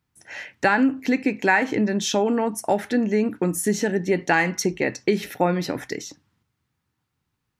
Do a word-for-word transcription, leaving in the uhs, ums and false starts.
Dann klicke gleich in den Shownotes auf den Link und sichere dir dein Ticket. Ich freue mich auf dich.